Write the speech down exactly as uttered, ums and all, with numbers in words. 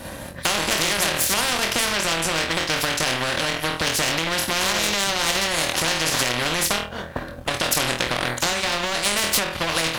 Oh, because you're like, smile, the camera's on, so like we have to pretend we're, like, we're pretending we're smiling. I know, I didn't. Can I just genuinely smile? If that's what hit the car. Oh yeah, well in a Chipotle